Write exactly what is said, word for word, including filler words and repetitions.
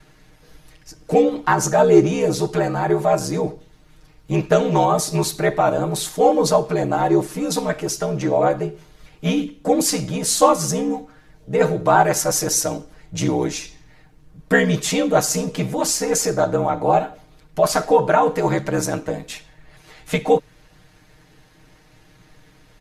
com as galerias, o plenário vazio. Então nós nos preparamos, fomos ao plenário, eu fiz uma questão de ordem e consegui sozinho derrubar essa sessão de hoje, permitindo assim que você, cidadão, agora possa cobrar o teu representante. Ficou